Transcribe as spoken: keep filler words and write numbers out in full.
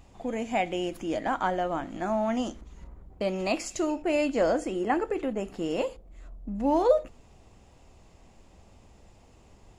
කුරේ හැඩේ තියලා අලවන්න ඕනි. Then next two pages ඊළඟ පිටු දෙකේ wool